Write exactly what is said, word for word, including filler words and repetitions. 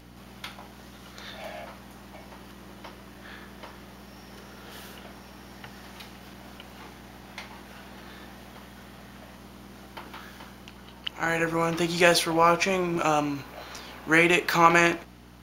Alright everyone, thank you guys for watching. Um, rate it, comment.